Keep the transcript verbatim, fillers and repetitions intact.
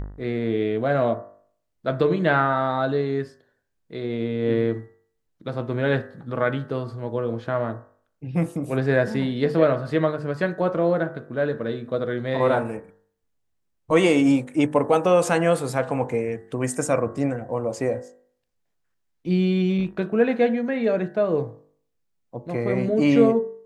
Eh, bueno, abdominales, eh, los abdominales raritos, no me acuerdo cómo se llaman. Puede ser así. Y eso, bueno, se hacían, se me hacían cuatro horas, calcularle por ahí, cuatro horas y media. Órale. Oye, ¿y, y por cuántos años, o sea, como que tuviste esa rutina o lo hacías? Y calcularle que año y medio habré estado. Ok. No fue Y, mucho.